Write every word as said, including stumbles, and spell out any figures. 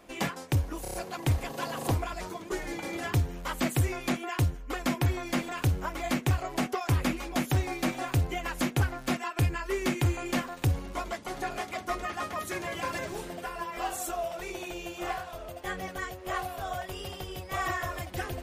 Luce también que hasta la sombra le combina. Asesina, me domina. Ángel, carro, motora y limusina. Llena su tanque de adrenalina. Cuando escucha reggaetón en la cocina, ella le gusta la gasolina. Dame más gasolina.